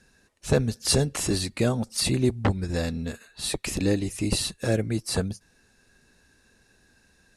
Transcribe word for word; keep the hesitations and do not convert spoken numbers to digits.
Tamettant tezga tettili n umdan seg tlalit-is armi d tamettant.